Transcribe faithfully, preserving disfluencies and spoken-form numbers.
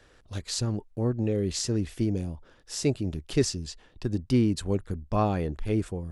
like some ordinary silly female, sinking to kisses, to the deeds one could buy and pay for.